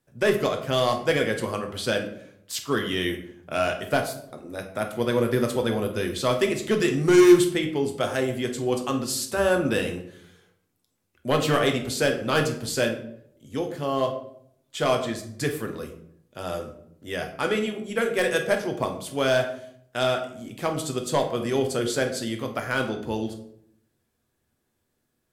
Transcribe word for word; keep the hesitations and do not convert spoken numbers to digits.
They've got a car, they're going to go to one hundred percent. Screw you. Uh, if that's that, that's what they want to do, that's what they want to do. So I think it's good that it moves people's behaviour towards understanding once you're at eighty percent, ninety percent, your car charges differently. Um, yeah, I mean, you, you don't get it at petrol pumps where uh, it comes to the top of the auto sensor, you've got the handle pulled.